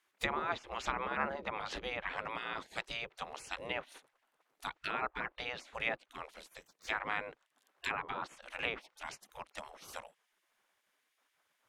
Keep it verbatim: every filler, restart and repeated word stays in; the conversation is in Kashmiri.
Jemaah Musliman di Masjid Hanma Khatib Musannif All Parties Hurriyat Conference Chairman Al Abbas Relief Trust Court Jamhur